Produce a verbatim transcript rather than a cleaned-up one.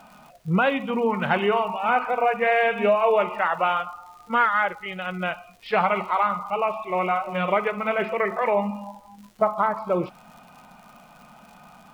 ما يدرون هل يوم آخر رجب يو أول شعبان، ما عارفين أن الشهر الحرام خلص لولا من رجب من الأشهر الحرم، فقاتلوا